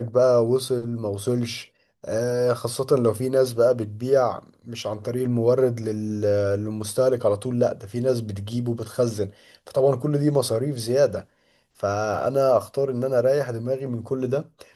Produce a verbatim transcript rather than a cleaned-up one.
بقى وصل ما وصلش. آه، خاصة لو في ناس بقى بتبيع مش عن طريق المورد لل- للمستهلك على طول، لا ده في ناس بتجيبه وبتخزن. فطبعا كل دي مصاريف زيادة. فأنا أختار إن أنا أريح دماغي من كل ده